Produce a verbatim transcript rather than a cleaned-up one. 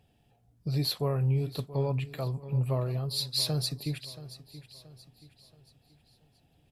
These were new topological invariants sensitive to